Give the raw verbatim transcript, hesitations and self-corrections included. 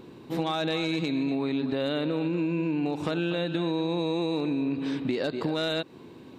عليهم ولدان مخلدون بأكواب